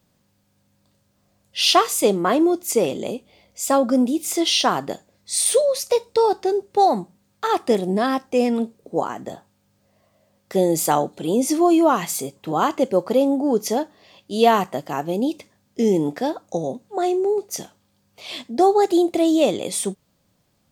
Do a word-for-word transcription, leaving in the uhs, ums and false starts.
Șase maimuțele s-au gândit să șadă sus de tot în pom, atârnate în coadă. Când s-au prins voioase toate pe o crenguță, iată că a venit încă o maimuță. Două dintre ele, sub